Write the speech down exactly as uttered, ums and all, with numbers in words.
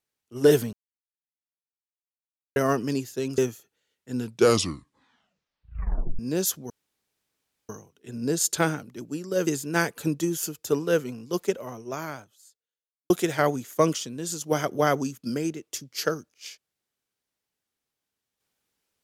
living. There aren't many things that live in the desert. In this world, in this time that we live, is not conducive to living. Look at our lives. Look at how we function. This is why, why we've made it to church.